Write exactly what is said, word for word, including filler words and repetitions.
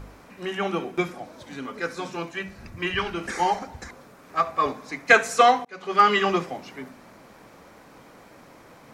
millions d'euros, de francs, excusez-moi, quatre cent soixante-huit millions de francs. Ah, pardon, c'est quatre cent quatre-vingts millions de francs. Je fais...